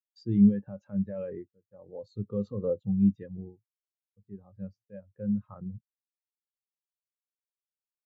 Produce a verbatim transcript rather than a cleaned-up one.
是因为他参加了一个叫《我是歌手》的综艺节目，我记得好像是这样，跟韩